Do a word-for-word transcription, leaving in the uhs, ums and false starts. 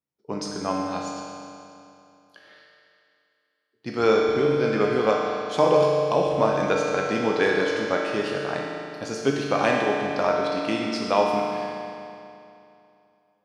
uns genommen hast. Liebe Hörerinnen, liebe Hörer, schau doch auch mal in das drei D Modell der Stuber Kirche rein. Es ist wirklich beeindruckend, da durch die Gegend zu laufen.